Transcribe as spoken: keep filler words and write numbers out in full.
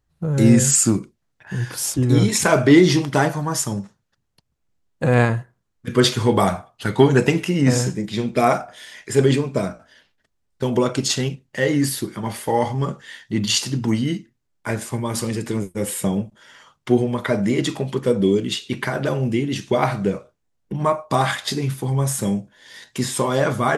É Isso. impossível. E saber juntar a informação É, depois que roubar, sacou? Ainda tem que isso, você é. tem que juntar e saber juntar. Então, blockchain é isso, é uma forma de distribuir as informações da transação por uma cadeia de computadores e cada um deles guarda uma parte da informação que só é válida